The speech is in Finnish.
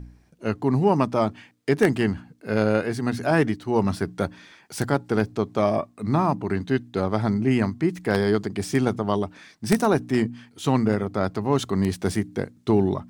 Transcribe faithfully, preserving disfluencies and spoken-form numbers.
Kun huomataan, etenkin esimerkiksi äidit huomasi, että sä kattelet tota naapurin tyttöä vähän liian pitkään ja jotenkin sillä tavalla, niin sitten alettiin sondeerata, että voisiko niistä sitten tulla